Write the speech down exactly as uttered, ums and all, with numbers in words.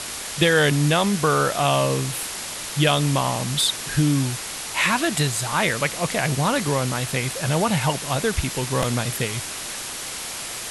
there are a number of young moms who have a desire, like, okay, I want to grow in my faith and I want to help other people grow in my faith.